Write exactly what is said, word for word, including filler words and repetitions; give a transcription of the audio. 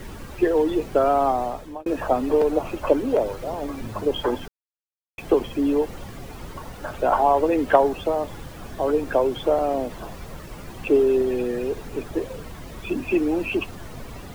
que hoy está manejando la Fiscalía, ¿verdad? Un proceso extorsivo. O sea, abren causas, abren causas que este, sin, sin un sustento